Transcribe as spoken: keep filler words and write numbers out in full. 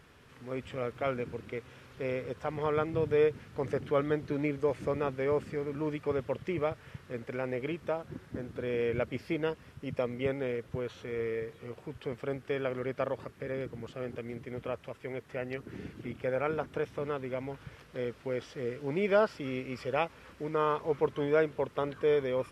como ha dicho el alcalde, porque eh, estamos hablando de conceptualmente unir dos zonas de ocio lúdico-deportiva, entre la Negrita, entre la piscina y también eh, pues eh, justo enfrente la Glorieta Rojas Pérez, que como saben también tiene otra actuación este año, y quedarán las tres zonas, digamos, eh, pues eh, unidas y, y será una oportunidad importante de ocio.